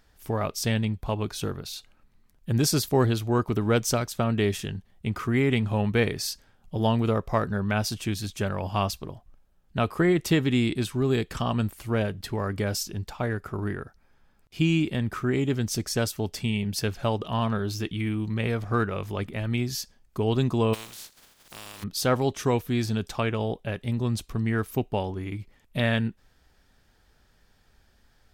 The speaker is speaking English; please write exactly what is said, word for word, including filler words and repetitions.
for outstanding public service. And this is for his work with the Red Sox Foundation in creating Home Base, along with our partner Massachusetts General Hospital. Now, creativity is really a common thread to our guest's entire career. He and creative and successful teams have held honors that you may have heard of, like Emmys, Golden Globes, um, several trophies and a title at England's Premier Football League, and